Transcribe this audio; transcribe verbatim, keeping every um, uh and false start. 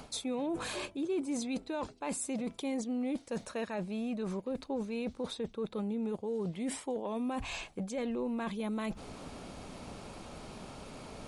Il est dix-huit heures passées de quinze minutes. Très ravi de vous retrouver pour cet autre numéro du Forum Diallo Mariama.